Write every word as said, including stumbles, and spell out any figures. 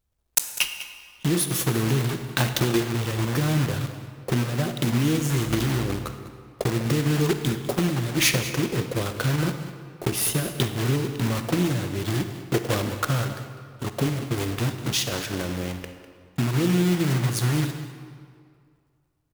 Yusufu Rurere akeeremera Uganda kumara emyezi ebiri yonka kuruga ebiro ikumi na bishatu okwakana kuhisa ebiro makumi abiri okwa mukaaga rukumi rwenda nshanju na mwenda niwe mwebembezi we.